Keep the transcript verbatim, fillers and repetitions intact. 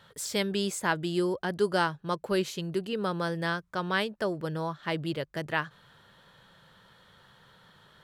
ꯁꯦꯝꯕꯤ ꯁꯥꯕꯤꯌꯨ, ꯑꯗꯨꯒ ꯃꯈꯣꯏꯁꯤꯡꯗꯨꯒꯤ ꯃꯃꯜꯅ ꯀꯃꯥꯏ ꯇꯧꯕꯅꯣ ꯍꯥꯏꯕꯤꯔꯛꯀꯗ꯭ꯔꯥ?